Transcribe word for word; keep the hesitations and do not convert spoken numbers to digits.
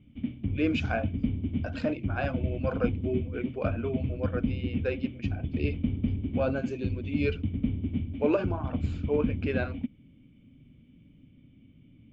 ليه مش عارف. اتخانق معاهم ومره يجيبوهم ويجيبوا اهلهم ومره دي ده يجيب مش عارف ايه، وانا انزل للمدير. والله ما اعرف، هو كان كده انا